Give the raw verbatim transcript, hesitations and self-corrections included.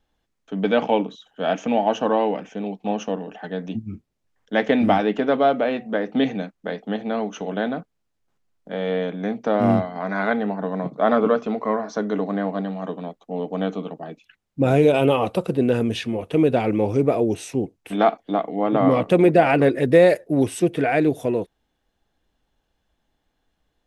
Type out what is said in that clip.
في البداية خالص في ألفين وعشرة وألفين واتناشر والحاجات دي. مم. لكن مم. بعد كده بقى بقت بقت مهنة بقت مهنة وشغلانة. آه، اللي انت مم. انا هغني مهرجانات، انا دلوقتي ممكن اروح اسجل اغنية واغني مهرجانات واغنية تضرب عادي. ما هي انا اعتقد انها مش معتمدة على الموهبة او الصوت، لا لا ولا. معتمدة على الاداء والصوت العالي وخلاص.